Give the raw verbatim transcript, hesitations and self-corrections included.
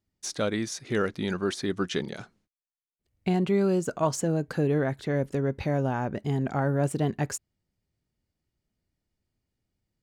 studies here at the University of Virginia. Andrew is also a co-director of the Repair Lab and our resident expert